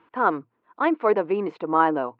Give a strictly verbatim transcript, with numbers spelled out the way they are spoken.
Come, I'm for the Venus de Milo.